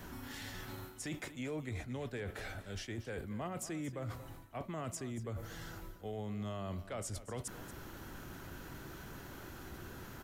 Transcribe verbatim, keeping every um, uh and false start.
Cik ilgi notiek šī mācība, apmācība un kāds tas process?